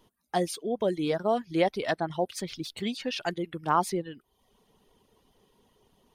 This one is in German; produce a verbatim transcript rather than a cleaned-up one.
Als Oberlehrer lehrte er dann hauptsächlich Griechisch an den Gymnasien in